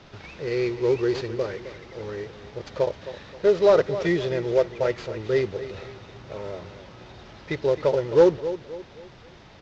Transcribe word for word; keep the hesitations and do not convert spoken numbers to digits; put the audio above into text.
a road racing bike, or a, what's called, there's a lot of confusion in what bikes are labeled. Uh, people are calling road